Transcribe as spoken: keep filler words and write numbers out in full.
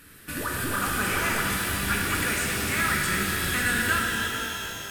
Up ahead, I think I see Darrington and another...